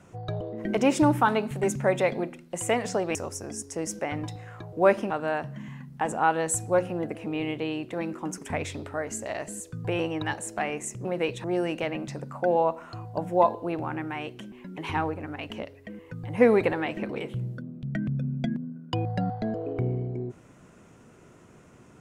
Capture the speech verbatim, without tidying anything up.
Additional funding for this project would essentially be resources to spend working together as artists, working with the community, doing consultation process, being in that space with each, really getting to the core of what we want to make and how we're going to make it and who we're going to make it with.